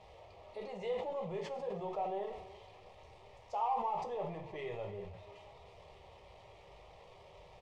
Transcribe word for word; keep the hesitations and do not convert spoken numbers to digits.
এটি যে কোনো ভেষজের দোকানে চাওয়া মাত্রই আপনি পেয়ে যাবেন।